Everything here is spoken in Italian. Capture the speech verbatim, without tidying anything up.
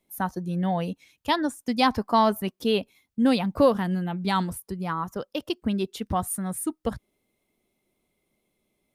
di noi, che hanno studiato cose che noi ancora non abbiamo studiato e che quindi ci possono supportare